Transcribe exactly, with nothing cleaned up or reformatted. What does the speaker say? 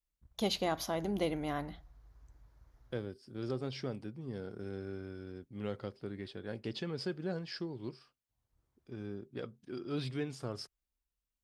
Keşke yapsaydım derim yani. Evet ve zaten şu an dedin ya e, mülakatları geçer. Yani geçemese bile hani şu olur. E, ya özgüveni sarsılır.